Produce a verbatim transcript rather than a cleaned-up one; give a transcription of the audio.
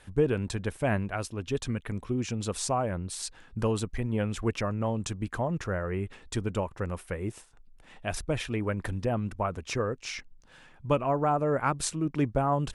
forbidden to defend as legitimate conclusions of science those opinions which are known to be contrary to the doctrine of faith, especially when condemned by the Church, but are rather absolutely bound